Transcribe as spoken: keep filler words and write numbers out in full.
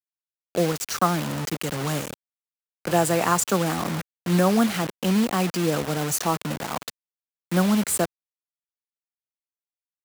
or was trying to get away. But as I asked around, no one had any idea what I was talking about. No one except